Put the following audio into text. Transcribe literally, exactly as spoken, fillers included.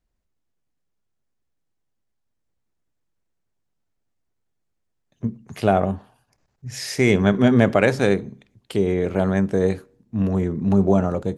Claro. Sí, me, me- me parece que realmente es muy, muy bueno lo que